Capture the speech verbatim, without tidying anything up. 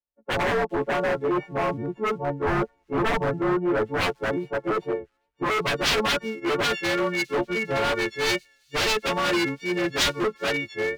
તમારા પોતાના દેશમાં મ્યુચ્યુઅલ ફંડો એવા ભંડોળની રજૂઆત કરી શકે છે જે બજારમાંથી એવા શેરોની ચોપડી ધરાવે છે જેને તમારી રૂચિને જાગૃત કરી છે.